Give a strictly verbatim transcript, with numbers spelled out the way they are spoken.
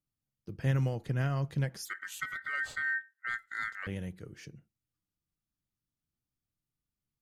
The Panama Canal connects the Pacific Ocean and the Atlantic Ocean.